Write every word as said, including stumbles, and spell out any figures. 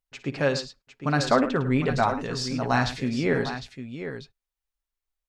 because when I started to read about this in the last few years,